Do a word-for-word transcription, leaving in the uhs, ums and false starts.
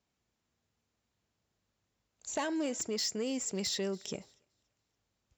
самые смешные смешилки